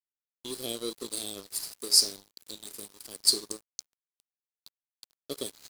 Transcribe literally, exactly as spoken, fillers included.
you have it, it have this uh, anything effect server. Okay,